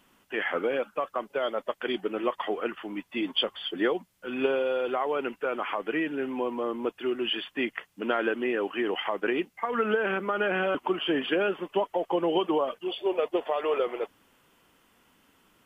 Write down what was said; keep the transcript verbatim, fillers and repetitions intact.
هذايا الطاقم تاعنا تقريبا نلقحوا ألف ومئتين شخص في اليوم. العوانم تاعنا حاضرين، المترولوجيستيك من عالميه وغيره حاضرين. حول الله معناها كل شيء جاهز. نتوقع كونوا غدوه يوصلوا لنا الدفعه الاولى من